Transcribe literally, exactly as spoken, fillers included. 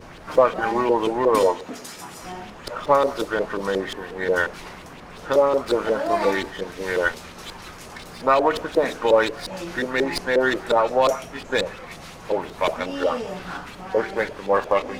Fucking rule the world. Tons of information here. Tons of information here. Now what you think, boys? Freemasonry's got what you think? Holy fuck, I'm drunk. Let's make some more fucking